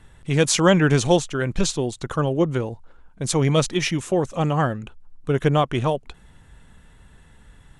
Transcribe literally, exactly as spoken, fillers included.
He had surrendered his holster and pistols to Colonel Woodville, and so he must issue forth unarmed, but it could not be helped.